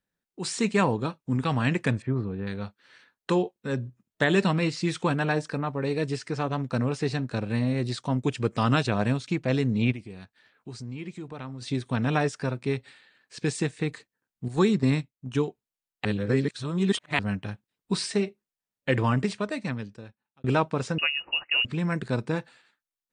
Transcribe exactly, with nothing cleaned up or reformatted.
اس سے کیا ہوگا، ان کا مائنڈ کنفیوز ہو جائے گا. تو پہلے تو ہمیں اس چیز کو انالائز کرنا پڑے گا، جس کے ساتھ ہم کنورسیشن کر رہے ہیں یا جس کو ہم کچھ بتانا چاہ رہے ہیں، اس کی پہلے نیڈ کیا ہے. اس نیڈ کے اوپر ہم اس چیز کو انالائز کر کے اسپیسیفک وہی دیں جو ہے. اس سے ایڈوانٹیج پتہ ہے کیا ملتا ہے، اگلا پرسن امپلیمنٹ کرتا ہے